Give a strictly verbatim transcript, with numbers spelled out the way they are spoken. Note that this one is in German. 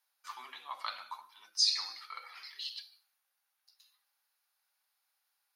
Frühling auf einer Kompilation veröffentlicht.